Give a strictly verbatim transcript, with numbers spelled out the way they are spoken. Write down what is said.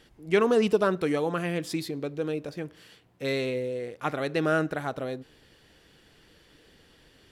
Yo no medito tanto, yo hago más ejercicio en vez de meditación. Eh, a través de mantras, a través...